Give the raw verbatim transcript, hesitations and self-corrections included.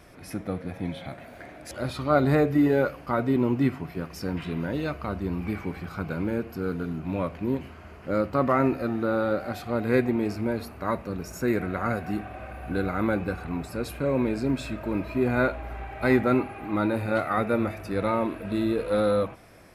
ستة وثلاثين شهر. الأشغال هذه قاعدين نضيفوا في أقسام جامعية، قاعدين نضيفوا في خدمات للمواطنين. طبعا الأشغال هذه ما يلزمهاش تعطل السير العادي للعمل داخل المستشفى، وما يلزمش يكون فيها أيضا معناها عدم احترام ل